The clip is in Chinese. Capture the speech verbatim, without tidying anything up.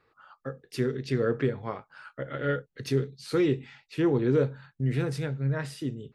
而这个这个而变化，而而而就所以，其实我觉得女生的情感更加细腻，